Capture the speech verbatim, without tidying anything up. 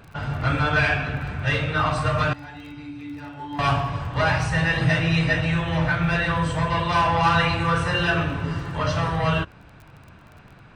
أما بعد فإن أصدق الحديث كتاب الله وأحسن الهدي هدي محمد صلى الله عليه وسلم وشر